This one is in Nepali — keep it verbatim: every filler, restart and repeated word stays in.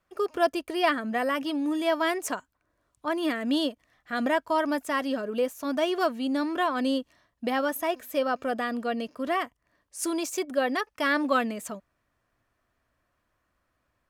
तपाईँको प्रतिक्रिया हाम्रा लागि मूल्यवान छ अनि हामी हाम्रा कर्मचारीहरूले सदैव विनम्र अनि व्यावसायिक सेवा प्रदान गर्ने कुरा सुनिश्चित गर्न काम गर्नेछौँ।